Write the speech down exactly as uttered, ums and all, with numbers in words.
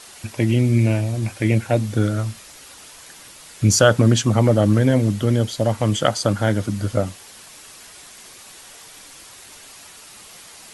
محتاجين محتاجين حد. من ساعة ما مشي محمد عبد المنعم والدنيا بصراحة مش أحسن حاجة في الدفاع.